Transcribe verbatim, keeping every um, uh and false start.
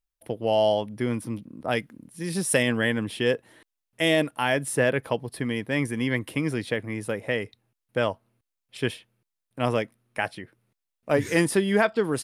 a wall, doing some, like, he's just saying random shit. And I had said a couple too many things. And even Kingsley checked me. He's like, hey, Bell, shush. And I was like, got you. Like, and so you have to